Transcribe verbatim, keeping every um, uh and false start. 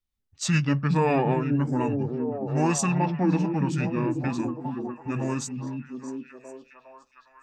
Sí, ya empieza a a ir mejorando. No es el más poderoso, pero sí, ya empieza. Ya no es